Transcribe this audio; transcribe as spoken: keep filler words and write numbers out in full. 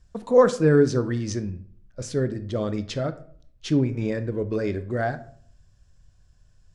"Of course there is a reason," asserted Johnny Chuck, chewing the end of a blade of grass.